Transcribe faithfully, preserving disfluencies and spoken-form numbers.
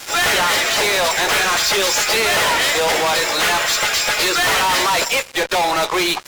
I kill and then I chill still. Still what is left is what I like. If you don't agree,